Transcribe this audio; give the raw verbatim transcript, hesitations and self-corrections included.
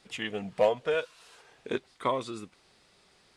you even bump it, it causes